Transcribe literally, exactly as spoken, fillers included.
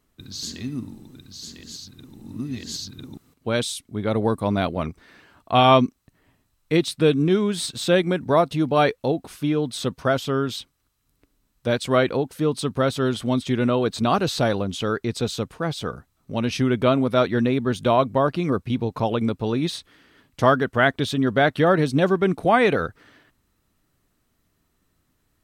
Wes, we got to work on that one. Um, it's the news segment brought to you by Oakfield Suppressors. That's right, Oakfield Suppressors wants you to know it's not a silencer, it's a suppressor. Want to shoot a gun without your neighbor's dog barking or people calling the police? Target practice in your backyard has never been quieter.